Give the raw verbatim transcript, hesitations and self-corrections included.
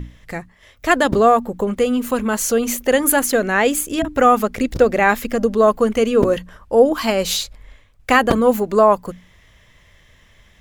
Cada bloco contém informações transacionais e a prova criptográfica do bloco anterior, ou hash. Cada novo bloco